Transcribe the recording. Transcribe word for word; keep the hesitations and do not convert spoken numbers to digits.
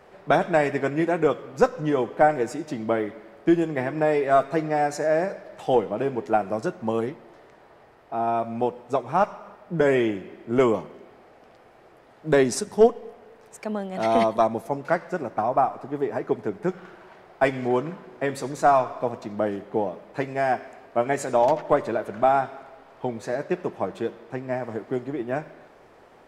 Bài hát này thì gần như đã được rất nhiều ca nghệ sĩ trình bày. Tuy nhiên ngày hôm nay uh, Thanh Nga sẽ thổi vào đây một làn gió rất mới. Uh, một giọng hát đầy lửa, đầy sức hút. Cảm ơn anh. Uh, và một phong cách rất là táo bạo. Thưa quý vị, hãy cùng thưởng thức Anh Muốn Em Sống Sao, câu phần trình bày của Thanh Nga. Và ngay sau đó quay trở lại phần ba, Hùng sẽ tiếp tục hỏi chuyện Thanh Nga và Huệ Quyên quý vị nhé.